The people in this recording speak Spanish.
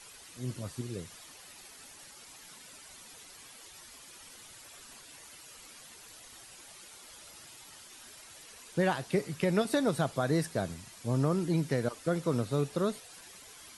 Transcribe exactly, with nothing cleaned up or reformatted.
Imposible. Mira, que, que no se nos aparezcan o no interactúen con nosotros